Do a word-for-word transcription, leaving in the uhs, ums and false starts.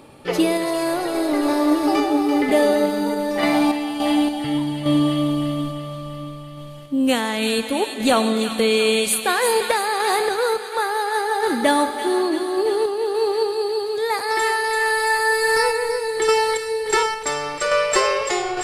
Ngài thuốc dòng tỳ xa đa nước ma độc